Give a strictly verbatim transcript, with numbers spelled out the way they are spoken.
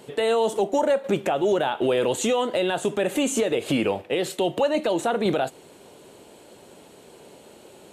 Teos ocurre picadura o erosión en la superficie de giro. Esto puede causar vibración